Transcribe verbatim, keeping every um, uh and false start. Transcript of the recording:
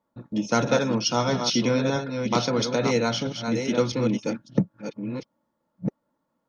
Gizartearen osagai txiroenak bata besteari erasoz bizirauten dute.